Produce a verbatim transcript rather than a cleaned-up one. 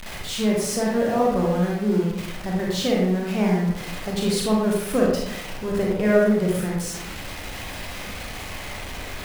She had set her elbow on her knee and her chin in her hand, and she swung her foot with an air of indifference.